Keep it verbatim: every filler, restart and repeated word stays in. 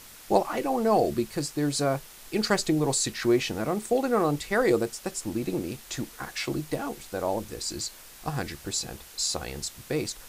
Well, I don't know, because there's a interesting little situation that unfolded in Ontario that's that's leading me to actually doubt that all of this is one hundred percent science-based.